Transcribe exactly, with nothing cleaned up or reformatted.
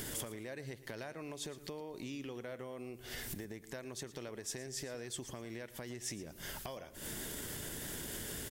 familiares escalaron, ¿no es cierto?, y lograron detectar, ¿no es cierto?, la presencia de su familiar fallecida. Ahora,